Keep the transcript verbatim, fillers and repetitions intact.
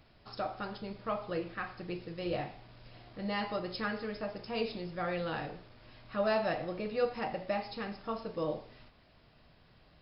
stop functioning properly have to be severe, and therefore the chance of resuscitation is very low. However, it will give your pet the best chance possible